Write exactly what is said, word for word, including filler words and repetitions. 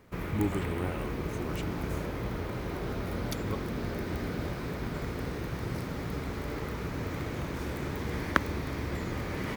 moving around, unfortunately.